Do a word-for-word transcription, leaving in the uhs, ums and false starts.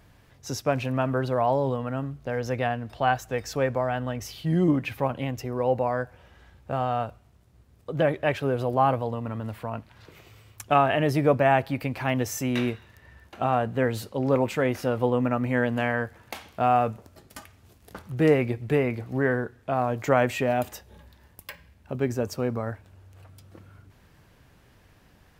Suspension members are all aluminum. There's, again, plastic sway bar end links, huge front anti-roll bar. Uh, there, actually, there's a lot of aluminum in the front. Uh, and as you go back, you can kind of see uh, there's a little trace of aluminum here and there. Uh, big, big rear uh, drive shaft. How big is that sway bar?